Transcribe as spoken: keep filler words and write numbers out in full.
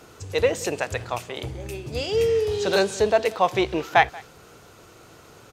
It is synthetic coffee. Yay. So the synthetic coffee, in fact,